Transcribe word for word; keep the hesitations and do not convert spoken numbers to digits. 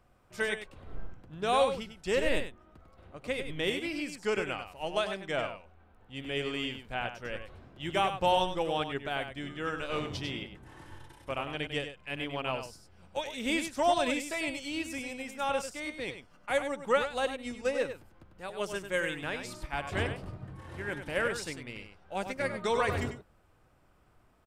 trick. No, he didn't. Okay, maybe he's good enough. I'll let him go. You may leave, Patrick. You got Bongo on your back, dude. You're an O G. But I'm gonna get anyone else. Oh, he's trolling. He's saying easy, and he's not escaping. I regret letting you live. That wasn't very nice, Patrick. You're embarrassing me. Oh, I think I can go right through.